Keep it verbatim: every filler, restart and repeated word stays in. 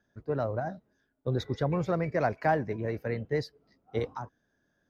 de La Dorada, donde escuchamos no solamente al alcalde y a diferentes eh,